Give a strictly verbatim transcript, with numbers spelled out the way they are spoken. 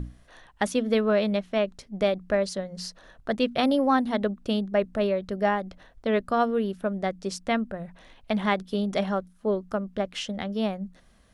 as if they were in effect dead persons. But if anyone had obtained by prayer to God the recovery from that distemper, and had gained a healthful complexion again,